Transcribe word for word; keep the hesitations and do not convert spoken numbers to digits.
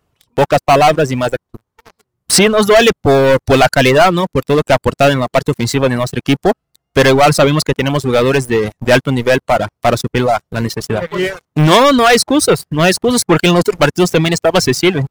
Pocas palabras y más. Sí nos duele por, por la calidad, ¿no? Por todo lo que ha aportado en la parte ofensiva de nuestro equipo, pero igual sabemos que tenemos jugadores de, de alto nivel para, para suplir la, la necesidad. No, no hay excusas, no hay excusas porque en los otros partidos también estaba Cecilio.